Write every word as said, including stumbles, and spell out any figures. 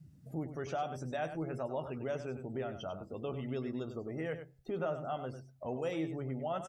food for Shabbos, and that's where his halachic residence will be on Shabbos. Although he really lives over here, two thousand amas away is where he wants